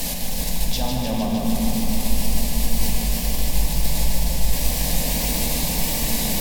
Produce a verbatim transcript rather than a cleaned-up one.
Can Yaman.